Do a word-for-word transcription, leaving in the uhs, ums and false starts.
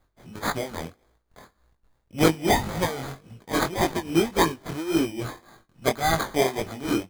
the channel. When we, when we were moving through the Gospel of Luke,